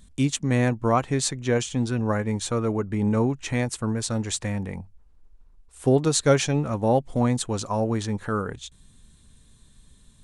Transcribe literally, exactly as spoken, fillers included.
Each man brought his suggestions in writing so there would be no chance for misunderstanding. Full discussion of all points was always encouraged.